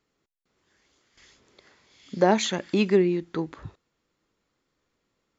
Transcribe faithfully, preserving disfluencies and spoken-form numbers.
даша игры ютуб